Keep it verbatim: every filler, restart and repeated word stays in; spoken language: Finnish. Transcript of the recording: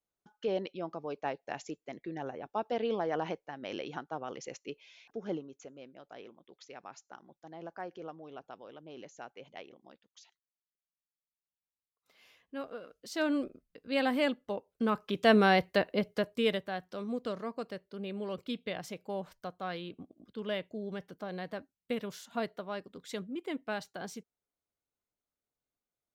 jonka voi täyttää sitten kynällä ja paperilla ja lähettää meille ihan tavallisesti. Puhelimitse me emme ota ilmoituksia vastaan, mutta näillä kaikilla muilla tavoilla meille saa tehdä ilmoituksen. No se on vielä helppo nakki tämä, että, että tiedetään, että on mut on rokotettu, niin mulla on kipeä se kohta tai tulee kuumetta tai näitä perushaittavaikutuksia. Miten päästään sitten